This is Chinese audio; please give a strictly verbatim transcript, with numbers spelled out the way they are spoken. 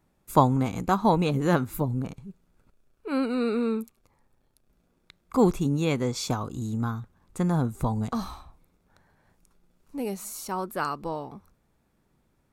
疯呢、欸，到后面也是很疯哎、欸。嗯嗯嗯，顾廷烨的小姨吗？真的很疯哎、欸。哦，那个小杂包，